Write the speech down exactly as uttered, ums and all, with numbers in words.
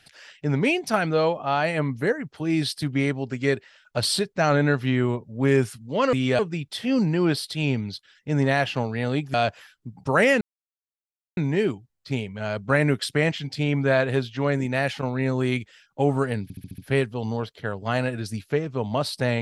In the meantime, though, I am very pleased to be able to get a sit-down interview with one of the, uh, of the two newest teams in the National Arena League, uh, brand new team, a uh, brand new expansion team that has joined the National Arena League over in Fayetteville, North Carolina. It is the Fayetteville Mustangs.